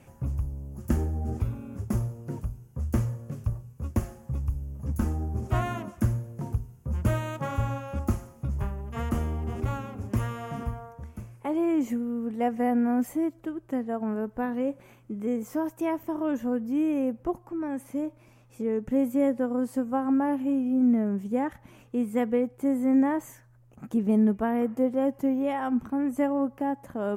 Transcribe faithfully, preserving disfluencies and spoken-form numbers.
Allez, je vous l'avais annoncé tout à l'heure, on va parler des sorties à faire aujourd'hui. Et pour commencer, j'ai le plaisir de recevoir Marilyn Viard et Isabelle Tézenas qui viennent nous parler de l'atelier Empreinte zéro quatre.